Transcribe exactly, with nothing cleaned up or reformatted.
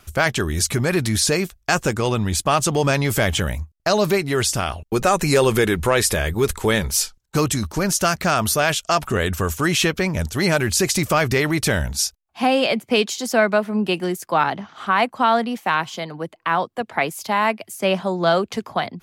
Factory is committed to safe, ethical, and responsible manufacturing. Elevate your style without the elevated price tag with Quince. Go to quince.com slash upgrade for free shipping and three sixty-five day returns. Hey, it's Paige DeSorbo from Giggly Squad. High quality fashion without the price tag. Say hello to Quince.